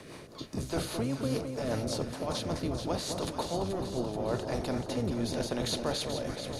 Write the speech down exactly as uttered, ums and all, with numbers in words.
The freeway ends approximately west of Collier Boulevard and continues as an expressway.